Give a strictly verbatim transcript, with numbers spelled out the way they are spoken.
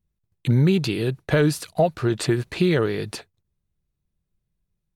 Immediate post-operative period.